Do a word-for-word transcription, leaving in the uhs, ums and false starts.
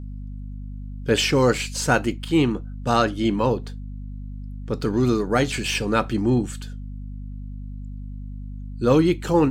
Beshorsh tzadikim bal yimot, but the root of the righteous shall not be moved. Lo yikon